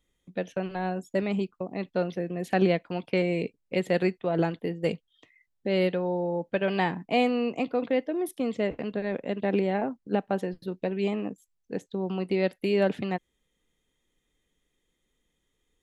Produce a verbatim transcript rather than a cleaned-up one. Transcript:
personas de México, entonces me salía como que ese ritual antes de, pero, pero nada, en, en concreto mis quince en, re- en realidad la pasé súper bien, es- estuvo muy divertido al final.